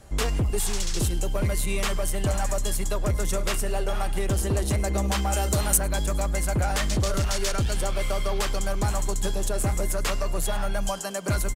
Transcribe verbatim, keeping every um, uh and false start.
De cien, me siento cual Messi en el Barcelona. Patecito puesto yo veces la lona. Quiero ser leyenda como Maradona. Se agachó cabeza, cae en mi corona. Y ahora que sabe todo vuelto mi hermano. Que ustedes ya saben, todo gusano le muerden el brazo.